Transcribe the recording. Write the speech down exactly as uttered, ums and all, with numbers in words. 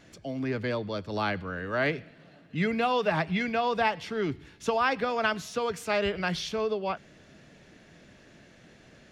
It's only available at the library, right? You know that. You know that truth. So I go and I'm so excited and I show the what.